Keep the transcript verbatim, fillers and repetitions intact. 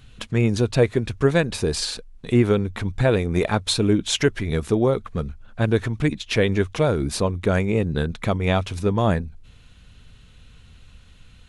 Means are taken to prevent this, even compelling the absolute stripping of the workmen and a complete change of clothes on going in and coming out of the mine.